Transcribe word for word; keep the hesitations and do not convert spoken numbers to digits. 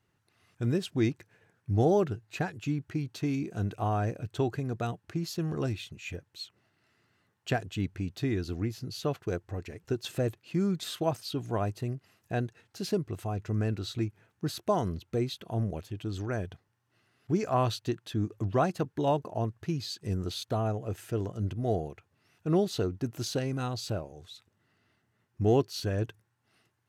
And this week, Maud, ChatGPT and I are talking about peace in relationships. ChatGPT is a recent software project that's fed huge swaths of writing and, to simplify tremendously, responds based on what it has read. We asked it to write a blog on peace in the style of Phil and Maud, and also did the same ourselves. Maud said,